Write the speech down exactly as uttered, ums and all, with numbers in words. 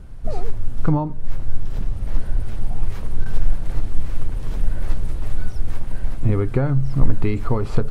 Come on. Here we go. Got my decoy set